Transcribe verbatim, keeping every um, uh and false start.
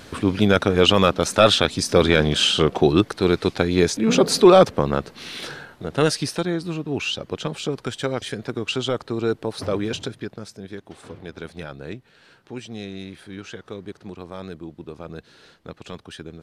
Lublina kojarzona ta starsza historia niż Kól, który tutaj jest już od stu lat ponad. Natomiast historia jest dużo dłuższa, począwszy od kościoła Świętego Krzyża, który powstał jeszcze w piętnastym wieku w formie drewnianej. Później już jako obiekt murowany był budowany na początku siedemnastego